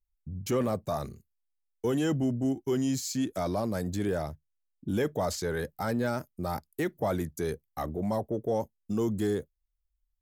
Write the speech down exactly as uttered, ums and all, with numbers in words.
Jonathan, onye bụbu onyeisi ala Naịjirịa, lekwasịrị anya na ịkwalite agụmakwụkwọ n'oge